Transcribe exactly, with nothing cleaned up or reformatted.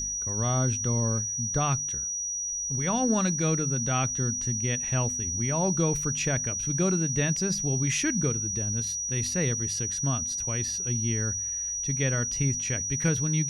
Garage door doctor. We all want to go to the doctor to get healthy. We all go for checkups. We go to the dentist. Well, we should go to the dentist, they say, every six months, twice a year, to get our teeth checked. Because when you